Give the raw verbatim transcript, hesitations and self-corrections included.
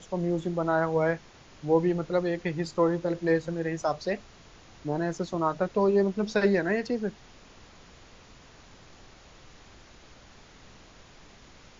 उसको म्यूजियम बनाया हुआ है। वो भी मतलब एक हिस्टोरिकल प्लेस है मेरे हिसाब से, मैंने ऐसे सुना था। तो ये मतलब सही है ना ये चीज?